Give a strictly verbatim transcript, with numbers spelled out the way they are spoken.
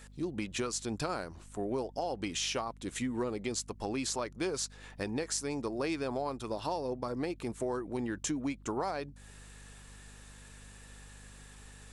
You'll be just in time, for we'll all be shopped if you run against the police like this, and next thing to lay them onto the hollow by making for it when you're too weak to ride.